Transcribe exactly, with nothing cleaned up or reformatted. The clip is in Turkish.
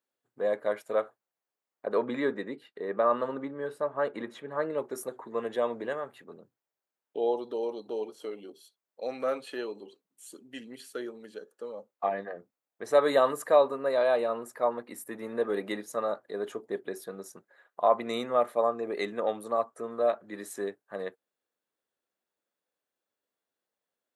Veya karşı taraf, hadi o biliyor dedik. Eee, ben anlamını bilmiyorsam hangi iletişimin hangi noktasında kullanacağımı bilemem ki bunu. Doğru, doğru, doğru söylüyorsun. Ondan şey olur, s bilmiş sayılmayacak, değil mi? Aynen. Mesela böyle yalnız kaldığında ya ya yalnız kalmak istediğinde böyle gelip sana ya da çok depresyondasın. "Abi neyin var?" falan diye böyle elini omzuna attığında birisi, hani